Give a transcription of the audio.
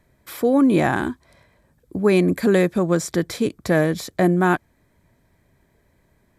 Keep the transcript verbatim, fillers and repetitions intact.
California, when Calliope was detected in March